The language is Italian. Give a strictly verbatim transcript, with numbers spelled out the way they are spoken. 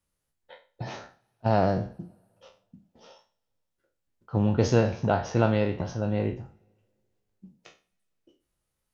Eh, comunque se, dai, se la merita, se la merita.